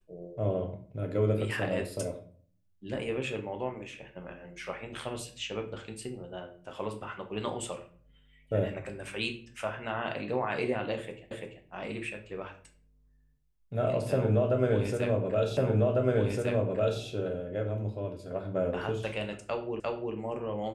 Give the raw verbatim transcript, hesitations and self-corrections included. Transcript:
اه لا، الجو ده فكسانة أوي وإيحاءات. الصراحة. لا يا باشا، الموضوع مش احنا احنا مش رايحين خمس ست شباب داخلين سينما، ده انت خلاص بقى احنا كلنا اسر. يعني احنا فاهم. كنا في عيد، فاحنا ع- الجو عائلي على الاخر يعني، عائلي بشكل بحت. لا انت اصلا النوع ده من السينما وجوزك ما بقاش النوع ده من السينما ما وجوزك بقاش آه، جايب همه خالص، الواحد بقى حتى بيخش. كانت اول اول مره